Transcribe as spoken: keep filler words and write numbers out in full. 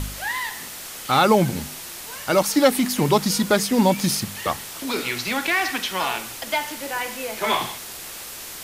Allons bon. Alors si la fiction d'anticipation n'anticipe pas. We'll use the orgasmatron. That's a good idea. Come on.